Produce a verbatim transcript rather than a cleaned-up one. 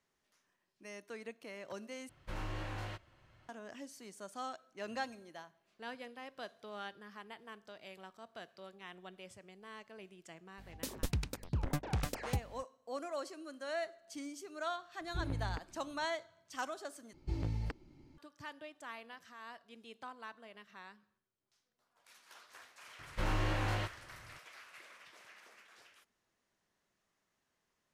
네, 또 이렇게 원데이 할 수 있어서 영광입니다. แล้วยังได้เปิดตัวนะคะแนะนำตัวเองแล้วก็เปิดตัวงาน One Day Seminar ก็เลยดีใจมากเลยนะคะ 네, 오, 오늘 오신 분들 진심으로 환영합니다. 정말 잘 오셨습니다. ทุกท่านด้วยใจนะคะยินดีต้อนรับเลยนะคะ